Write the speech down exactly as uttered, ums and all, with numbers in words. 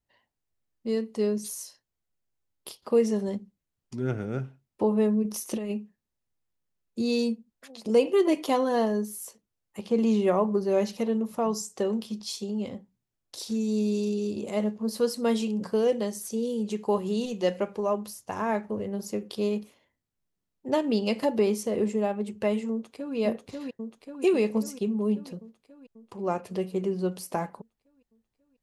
Meu Deus. Que coisa, né? Aham. O povo é muito estranho. E lembra daquelas, aqueles jogos, eu acho que era no Faustão que tinha, que era como se fosse uma gincana, assim, de corrida pra pular obstáculo e não sei o quê. Na minha cabeça, eu jurava de pé junto que eu ia, eu ia conseguir muito pular todos aqueles obstáculos.